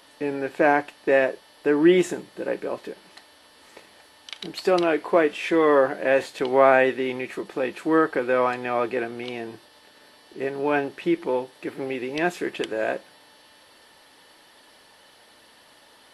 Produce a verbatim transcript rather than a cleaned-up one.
in the fact that the reason that I built it. I'm still not quite sure as to why the neutral plates work, although I know I'll get a million in one people giving me the answer to that.